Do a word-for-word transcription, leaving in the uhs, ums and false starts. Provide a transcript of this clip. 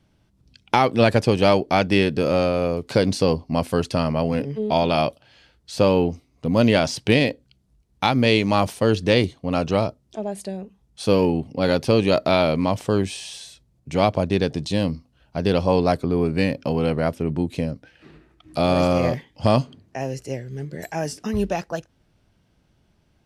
I, like I told you, I, I did the uh, cut and sew my first time. I went mm-hmm. all out. So the money I spent, I made my first day when I dropped. Oh, that's dope. So like I told you, uh, my first drop I did at the gym. I did a whole like a little event or whatever after the boot camp. Uh, I was there. Huh? I was there, remember? I was on your back like